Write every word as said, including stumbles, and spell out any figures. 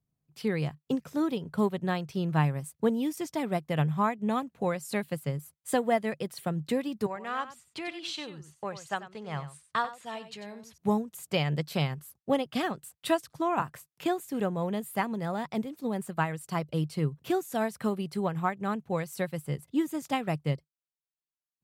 bacteria, including COVID nineteen virus, when use is directed on hard, non-porous surfaces. So whether it's from dirty doorknobs, dirty shoes, or something else, outside germs won't stand a chance. When it counts, trust Clorox. Kill Pseudomonas, Salmonella, and influenza virus type A two. Kill SARS-C o V two on hard, non-porous surfaces. Use as directed.